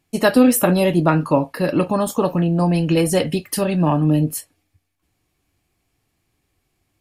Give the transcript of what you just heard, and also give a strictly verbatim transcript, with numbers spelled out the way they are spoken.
I visitatori stranieri di Bangkok lo conoscono con il nome inglese Victory Monument.